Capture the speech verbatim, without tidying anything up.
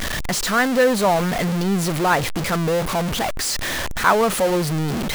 As time goes on and the needs of life become more complex, power follows need.